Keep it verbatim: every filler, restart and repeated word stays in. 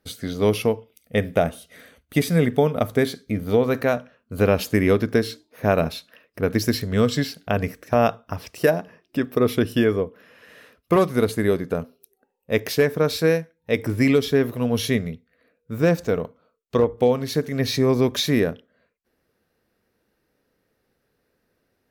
θα τις δώσω εντάχει. Ποιες είναι λοιπόν αυτές οι δώδεκα δραστηριότητες χαράς? Κρατήστε σημειώσεις, ανοιχτά αυτιά και προσοχή εδώ. Πρώτη δραστηριότητα. Εξέφρασε, εκδήλωσε ευγνωμοσύνη. Δεύτερο. Προπόνησε την αισιοδοξία.